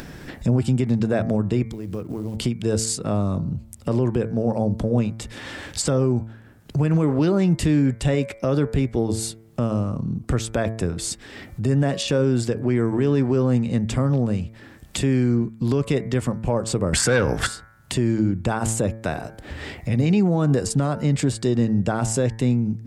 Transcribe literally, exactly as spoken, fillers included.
and we can get into that more deeply, but we're going to keep this um, a little bit more on point. So when we're willing to take other people's um, perspectives, then that shows that we are really willing internally to look at different parts of ourselves, to dissect that. And anyone that's not interested in dissecting